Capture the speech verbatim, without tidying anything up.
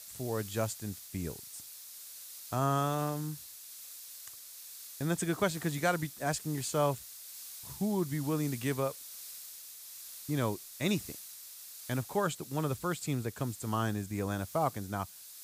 for Justin Fields? Um, and that's a good question because you got to be asking yourself, who would be willing to give up, you know, anything? And of course, one of the first teams that comes to mind is the Atlanta Falcons. Now,